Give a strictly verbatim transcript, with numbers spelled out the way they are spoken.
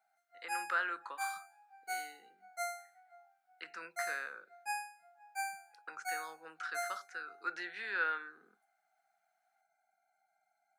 et non pas le corps. Et, et donc, euh, donc c'était une rencontre très forte. Au début, euh,